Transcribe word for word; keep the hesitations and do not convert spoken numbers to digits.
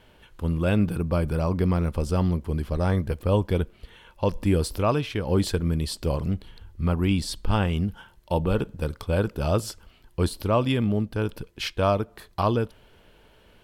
von Ländern bei der Allgemeinen Versammlung von den Vereinten Völkern hat die australische Außenministerin Marise Payne aber erklärt, dass Australien muntert stark alle